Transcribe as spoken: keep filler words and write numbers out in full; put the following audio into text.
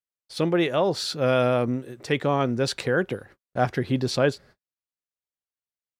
somebody else um, take on this character after he decides.